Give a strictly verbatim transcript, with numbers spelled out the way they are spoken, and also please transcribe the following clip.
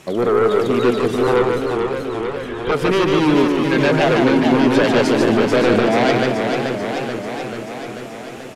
a little overheated before. But if any of you know how to make moves, I guess it's a little better than I.